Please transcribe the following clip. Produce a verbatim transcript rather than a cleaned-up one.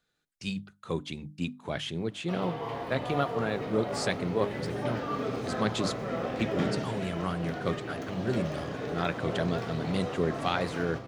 deep coaching, deep questioning, which, you know, that came up when I wrote the second book. It was like, you know, as much as people would say, oh yeah, Ron, you're a coach. I, I'm really not, not a coach. I'm a, I'm a mentor, advisor,